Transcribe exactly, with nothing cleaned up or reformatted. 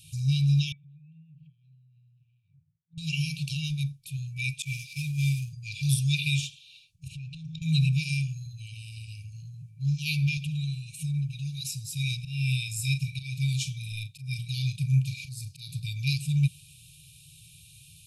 حياته اتعبت وبقت حلوة وحظ وحش وفي كوميدي بقى وهو قاعد بقى طول الفيلم بيدور على السلسلة دي ازاي ترجع تاني عشان يبتدي يرجع له تميمة الحظ بتاعته تاني. لا فيلم